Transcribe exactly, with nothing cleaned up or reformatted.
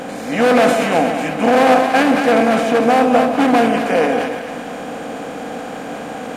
violation du droit international humanitaire.